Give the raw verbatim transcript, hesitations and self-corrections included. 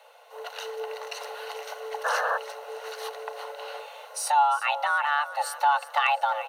So I don't have to stock title